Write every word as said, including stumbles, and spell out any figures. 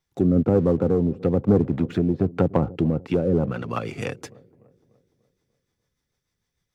kunnan taivalta reunustavat merkitykselliset tapahtumat ja elämänvaiheet.